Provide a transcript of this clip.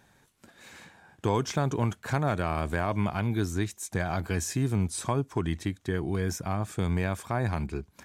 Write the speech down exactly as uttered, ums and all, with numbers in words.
Deutschland und Kanada werben angesichts der aggressiven Zollpolitik der U S A für mehr Freihandel.